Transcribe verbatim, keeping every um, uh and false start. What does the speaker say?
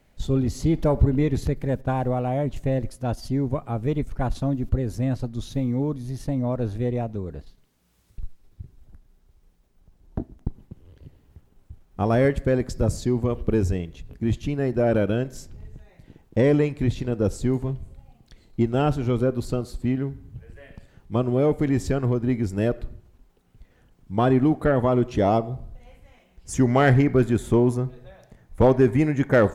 Solicita ao primeiro secretário Alaerte Félix da Silva a verificação de presença dos senhores e senhoras vereadoras. Alaerte Félix da Silva, presente. Cristina Idar Arantes. Ellen Cristina da Silva. Inácio José dos Santos Filho. Presente. Manuel Feliciano Rodrigues Neto. Marilu Carvalho Thiago. Presente. Silmar Ribas de Souza. Presente. Valdevino de Carvalho.